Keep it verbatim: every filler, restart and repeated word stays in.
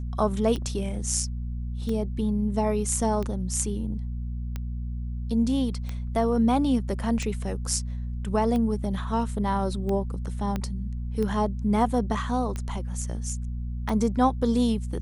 Of late years, he had been very seldom seen. Indeed, there were many of the country folks dwelling within half an hour's walk of the fountain who had never beheld Pegasus, and did not believe that